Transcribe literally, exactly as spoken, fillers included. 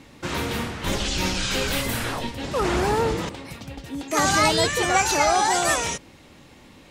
いたずらの気が勝負。